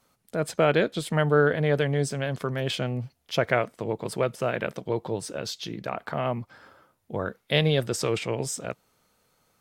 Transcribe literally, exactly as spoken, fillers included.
That's about it. Just remember, any other news and information, check out the Locals website at the locals s g dot com or any of the socials at